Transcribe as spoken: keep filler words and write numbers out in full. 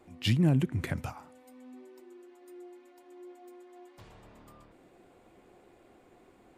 Gina Lückenkämper.